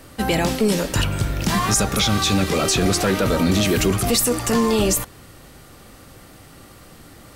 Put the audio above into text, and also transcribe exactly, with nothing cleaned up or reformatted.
Wybierał i nie dotarł. Zapraszam cię na kolację do Starej Tawerny dziś wieczór. Wiesz co, to nie jest